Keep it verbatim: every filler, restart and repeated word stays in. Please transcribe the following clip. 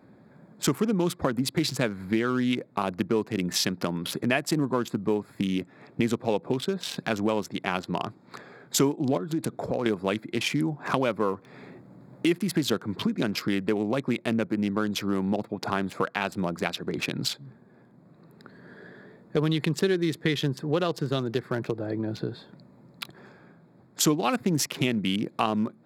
So for the most part, these patients have very uh, debilitating symptoms, and that's in regards to both the nasal polyposis as well as the asthma. So largely it's a quality of life issue. However, if these patients are completely untreated, they will likely end up in the emergency room multiple times for asthma exacerbations. And when you consider these patients, what else is on the differential diagnosis? So a lot of things can be. Um,